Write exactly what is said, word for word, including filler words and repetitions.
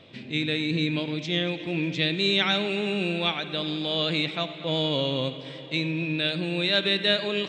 إليه مرجعكم جميعا وعد الله حقا إنه يبدأ